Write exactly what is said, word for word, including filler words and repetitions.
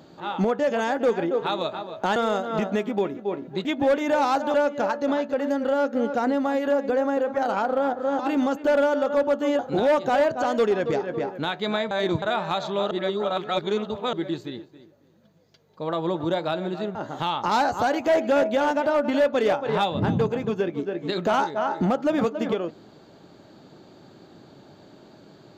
मोठे घराय डोकरी आणि जितने की बोडी की बोडी र आज र काते माई कडिदन र काने माई र गळे माई र प्यार हार र डोकरी मस्त र लकोपती वो काळेर चांदोडी र प्यार नाके माई बाई र हासलो बिरायू और डोकरी र दुपर बिटीसरी कवडा बोलो बुरा गाल मिली सी हां सारी काही गेला गाटाव डिले पर्या आणि डोकरी गुजर की का मतलब ही भक्ति करो।